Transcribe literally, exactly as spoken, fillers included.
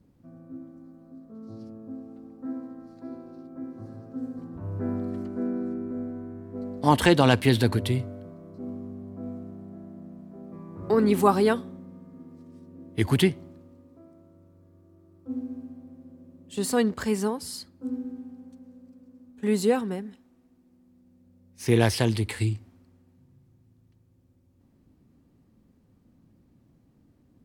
Entrez dans la pièce d'à côté. On n'y voit rien. Écoutez. Je sens une présence. Plusieurs même. C'est la salle des cris.